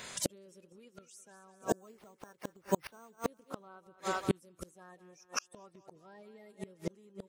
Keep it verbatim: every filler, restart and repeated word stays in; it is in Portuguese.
Os três arguidos são o ex-autarca do Funchal, Pedro Calado, e os empresários Custódio Correia e Avelino